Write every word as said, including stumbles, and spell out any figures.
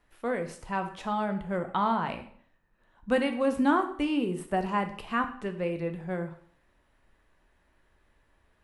first have charmed her eye, but it was not these that had captivated her.